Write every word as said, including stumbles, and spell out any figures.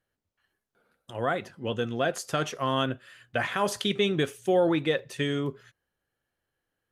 All right. Well, then let's touch on the housekeeping before we get to